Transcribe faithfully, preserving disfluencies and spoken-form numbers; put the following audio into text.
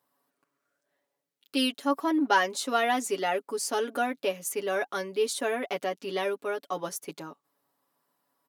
তীৰ্থখন বাঞ্চৱাৰা জিলাৰ কুশলগড় তেহছিলৰ অন্দেশ্বৰৰ এটা টিলাৰ ওপৰত অৱস্থিত।